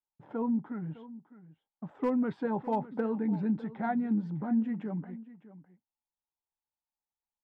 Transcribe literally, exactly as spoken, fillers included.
Film crews. I've thrown myself off buildings into canyons and bungee jumping.